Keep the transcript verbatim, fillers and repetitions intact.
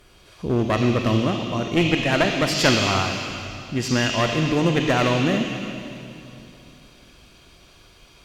वो बाद में बताऊंगा। और एक विद्यालय बस चल रहा है जिसमें, और इन दोनों विद्यालयों में